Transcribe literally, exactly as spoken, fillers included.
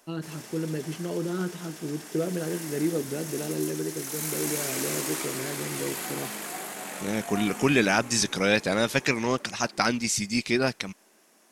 هاضحك كل ما يخش نقعد أضحك، وكنت باعمل حاجات غريبة بجد. لا لا اللعبة دي كانت جامدة أوي، ليها ليها ذكرى معايا جامدة أوي بصراحة. آه، كل كل الالعاب دي ذكريات. يعني انا فاكر ان هو كان حتى عندي سي دي كده، كان